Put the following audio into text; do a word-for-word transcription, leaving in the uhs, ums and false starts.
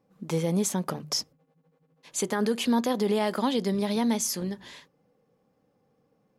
des années cinquante. C'est un documentaire de Léa Grange et de Myriam Hassoun,